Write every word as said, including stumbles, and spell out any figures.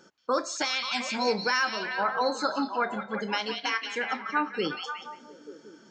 Both sand and small gravel are also important for the manufacture of concrete.